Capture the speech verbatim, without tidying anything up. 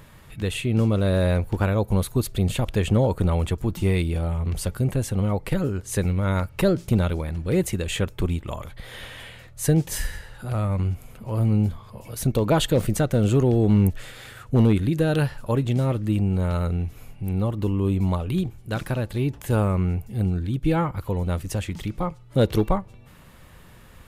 Deși numele cu care erau cunoscuți prin șaptezeci și nouă, când au început ei uh, să cânte, se numeau Kel, se numea Kel Tinariwen, băieții deșerturilor. Sunt, uh, un, sunt o gașcă înființată în jurul unui lider originar din uh, nordul lui Mali, dar care a trăit uh, în Libia, acolo unde a înființat și tripa, uh, trupa.